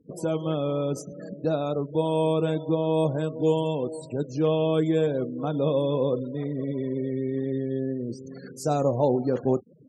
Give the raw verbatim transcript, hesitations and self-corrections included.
است در بارگاه قدس که جای ملال نیست. سرهای قدس